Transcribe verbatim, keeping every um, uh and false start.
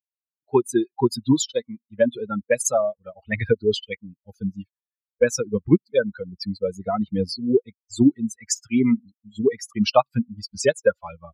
kurze, kurze Durststrecken eventuell dann besser oder auch längere Durststrecken offensiv besser überbrückt werden können, beziehungsweise gar nicht mehr so, so ins Extrem, so extrem stattfinden, wie es bis jetzt der Fall war.